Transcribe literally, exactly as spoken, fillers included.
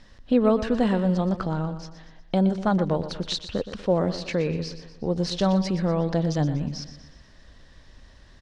He rode through the heavens on the clouds, and the thunderbolts which split the forest trees were the stones he hurled at his enemies.